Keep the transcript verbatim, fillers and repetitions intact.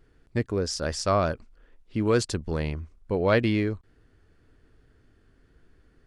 Nicholas, I saw it. He was to blame. But why do you...